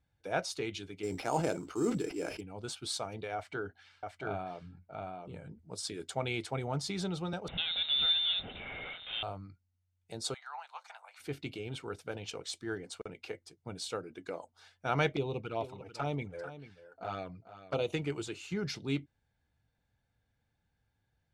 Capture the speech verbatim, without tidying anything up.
that stage of the game, Cal hadn't proved it yet. You know, this was signed after, after, um, um, you know, let's see, the twenty twenty-one season is when that was. Um, and so you're only looking at like fifty games worth of N H L experience when it kicked, when it started to go. And I might be a little bit off on my timing there, um, but I think it was a huge leap